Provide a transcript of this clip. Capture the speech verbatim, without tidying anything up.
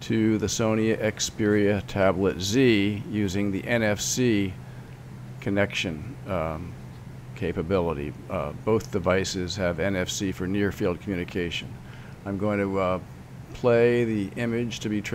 to the Sony Xperia Tablet Z using the N F C connection um, capability. Uh, both devices have N F C for near field communication. I'm going to uh, play the image to be